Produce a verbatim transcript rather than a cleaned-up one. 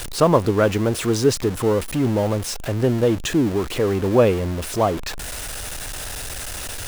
Some of the regiments resisted for a few moments, and then they too were carried away in the flight.